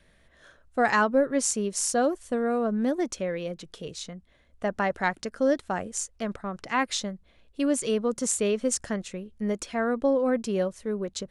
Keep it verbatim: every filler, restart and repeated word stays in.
For Albert received so thorough a military education that by practical advice and prompt action he was able to save his country in the terrible ordeal through which it